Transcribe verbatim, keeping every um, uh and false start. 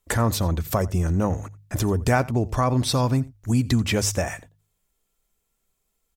counts on to fight the unknown. And through adaptable problem solving, we do just that.